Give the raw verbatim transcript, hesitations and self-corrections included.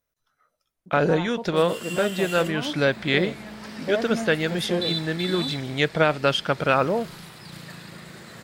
Ale jutro będzie nam już lepiej. Jutro staniemy się innymi ludźmi, nieprawdaż, kapralu?